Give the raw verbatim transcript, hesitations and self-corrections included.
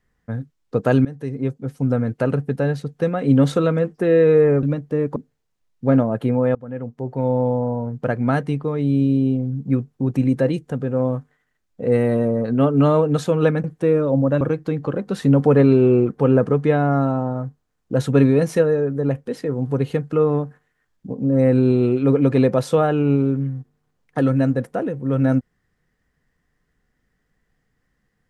¿eh? Totalmente, y es, es fundamental respetar esos temas y no solamente, realmente co- bueno, aquí me voy a poner un poco pragmático y, y u- utilitarista, pero eh, no, no, no solamente o moral correcto o incorrecto, sino por el, por la propia, la supervivencia de, de la especie. Por por ejemplo, el- lo, lo que le pasó al, a los neandertales. Los